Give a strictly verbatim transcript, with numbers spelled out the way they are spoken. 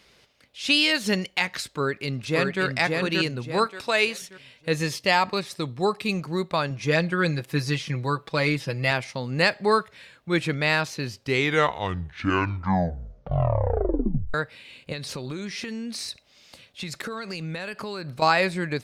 She is an expert in gender in equity gender, in the gender, workplace, gender, has established the Working Group on Gender in the Physician Workplace, a national network which amasses data on gender and solutions. She's currently medical advisor to